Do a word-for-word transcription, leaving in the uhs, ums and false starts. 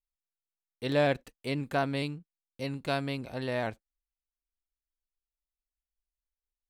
alert incoming, incoming alert.